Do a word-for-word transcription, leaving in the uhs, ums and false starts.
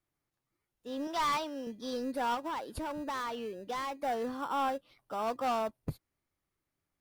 點解唔見左葵涌大園街對開嗰個